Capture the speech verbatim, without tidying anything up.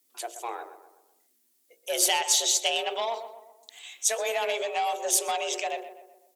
to farm. Is that sustainable? So we don't even know if this money's going to